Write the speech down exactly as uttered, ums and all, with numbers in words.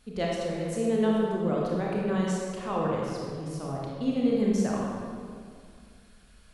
Dexter had seen enough of the world to recognize cowardice when he saw it, even in himself.